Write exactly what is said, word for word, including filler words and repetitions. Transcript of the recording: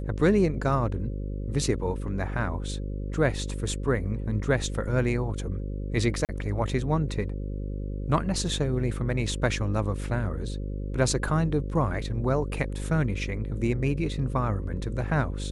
A brilliant garden, visible from the house, dressed for spring and dressed for early autumn, is exactly what is wanted. Not necessarily from any special love of flowers, but as a kind of bright and well-kept furnishing of the immediate environment of the house.